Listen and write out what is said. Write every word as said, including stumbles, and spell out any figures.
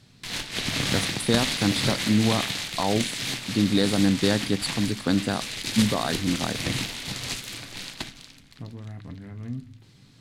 Das Pferd kann statt nur auf den gläsernen Berg jetzt konsequenter überall hinreiten.